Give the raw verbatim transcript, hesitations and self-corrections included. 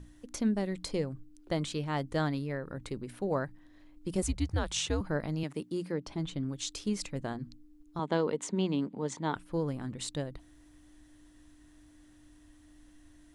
liked him better too than she had done a year or two before, because he did not show her any of the eager attention which teased her then, although its meaning was not fully understood.